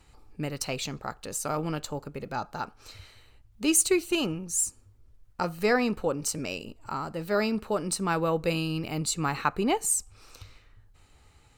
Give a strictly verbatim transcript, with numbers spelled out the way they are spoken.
meditation practice. So I want to talk a bit about that. These two things are very important to me. Uh, they're very important to my well-being and to my happiness.